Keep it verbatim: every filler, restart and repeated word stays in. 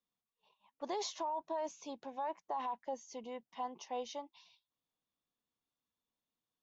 With this troll post he provoked the hackers to do penetration